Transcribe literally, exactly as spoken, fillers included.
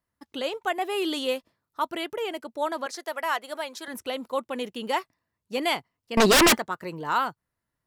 Claim பண்ணவே இல்லையே, அப்புறம் எப்படி எனக்கு போன வருஷத்த விட அதிகமா இன்சூரன்ஸ் கிளெய்ம் கோட் பண்ணிருக்கீங்க? என்ன என்னை ஏமாத்த பாக்குறீங்களா?